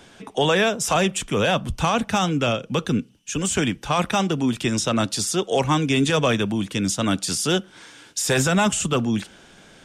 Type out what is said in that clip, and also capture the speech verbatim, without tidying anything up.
olaya sahip çıkıyorlar. Ya bu Tarkan da, bakın şunu söyleyeyim, Tarkan da bu ülkenin sanatçısı, Orhan Gencebay da bu ülkenin sanatçısı, Sezen Aksu da bu ülkenin